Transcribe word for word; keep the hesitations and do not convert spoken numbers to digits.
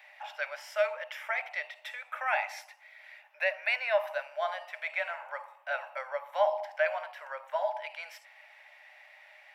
They were so attracted to Christ that many of them wanted to begin a, re- a, a revolt. They wanted to revolt against